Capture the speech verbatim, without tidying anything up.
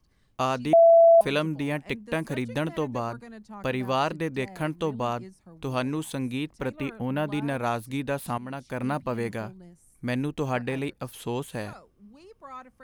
ਆਦਿ ਫਿਲਮ ਦੀਆਂ ਟਿਕਟਾਂ ਖਰੀਦਣ ਤੋਂ ਬਾਅਦ ਪਰਿਵਾਰ ਦੇ ਦੇਖਣ ਤੋਂ ਬਾਅਦ ਤੁਹਾਨੂੰ ਸੰਗੀਤ ਪ੍ਰਤੀ ਉਨ੍ਹਾਂ ਦੀ ਨਾਰਾਜ਼ਗੀ ਦਾ ਸਾਹਮਣਾ ਕਰਨਾ ਪਵੇਗਾ। ਮੈਨੂੰ ਤੁਹਾਡੇ ਲਈ ਅਫ਼ਸੋਸ ਹੈ।